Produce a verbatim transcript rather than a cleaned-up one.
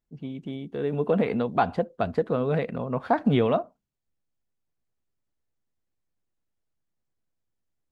thì thì tới đây mối quan hệ nó bản chất bản chất của mối quan hệ nó nó khác nhiều lắm.